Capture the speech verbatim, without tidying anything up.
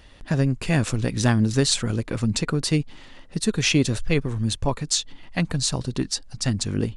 Having carefully examined this relic of antiquity, he took a sheet of paper from his pocket and consulted it attentively.